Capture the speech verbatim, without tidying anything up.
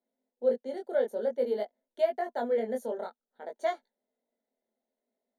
ஒரு திருக்குறள் சொல்ல தெரியல, கேட்டா தமிழன்னு சொல்றான். அடச்சே.